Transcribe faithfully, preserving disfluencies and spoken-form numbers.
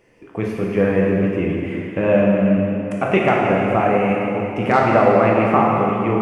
questo genere di obiettivi. Ehm, a te capita di fare, o ti capita o hai mai fatto, io